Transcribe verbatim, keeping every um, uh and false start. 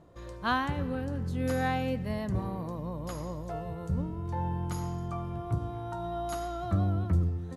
I will dry them all.